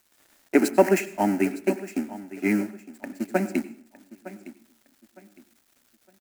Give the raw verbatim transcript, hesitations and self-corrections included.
It was published on the June twenty twenty.